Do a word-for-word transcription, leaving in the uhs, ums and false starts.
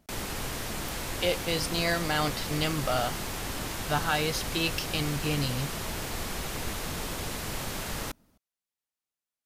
It is near Mount Nimba, the highest peak in Guinea.